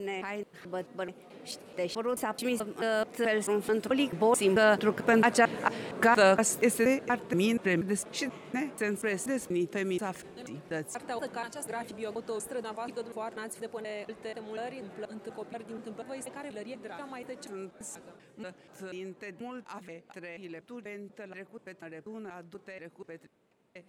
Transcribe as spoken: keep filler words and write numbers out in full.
hai bătbăne și roța optimis să sunt într-o bosim că truc pentru acea gata este artemin de și ne se înspres de snite mi să afectați. Partea că această grafic biogoto străda va că foarte nați de pune alte temulări în copilări din tâmpă voi care lărie dra mai tăce sunt mult ave trei lecturi în trecut pe tună adute recut pe